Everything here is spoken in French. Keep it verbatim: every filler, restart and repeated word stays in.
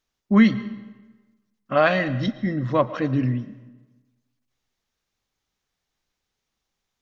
Oui, Raël dit une voix près de lui.